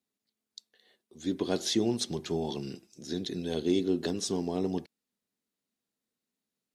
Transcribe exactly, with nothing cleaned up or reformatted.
Vibrationsmotoren sind in der Regel ganz normale Motoren.